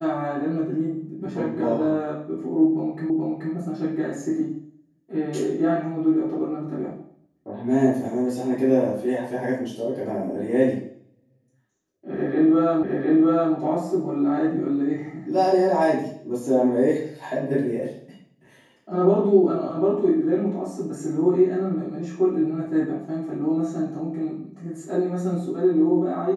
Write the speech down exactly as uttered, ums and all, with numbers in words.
ريال مدريد، باشجّع أوبّا! ده في أوروبا ممكن ممكن مثلًا أشجّع الcity آآ يعني هُم دول يعتبر اللي أنا باتابعهم. فاهمان، فاهمان، بس إحنا كده في في حاجات مشتركة، أنا ريالي. آآ ريال بقى ريال بقى متعصب والّا عادي والّا إيه؟ لأ ريال عادي، بس أنا إيه باحب الريال. أنا برضه أنا أنا برضه الريال متعصب، بس اللي هو إيه، أنا ما ما ليش خُلْق إن أنا أتابع فاهم، فاللي هو مثلًا أنت ممكن تيجي تسألني مثلًا سؤال اللي هو بقى عاي